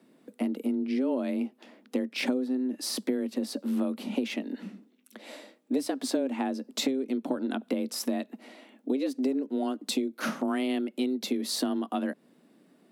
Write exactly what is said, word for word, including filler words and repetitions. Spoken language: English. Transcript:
and enjoy their chosen spiritus vocation. This episode has two important updates that we just didn't want to cram into some other